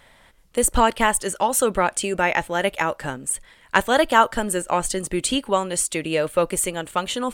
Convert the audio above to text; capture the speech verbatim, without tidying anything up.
This podcast is also brought to you by Athletic Outcomes. Athletic Outcomes is Austin's boutique wellness studio focusing on functional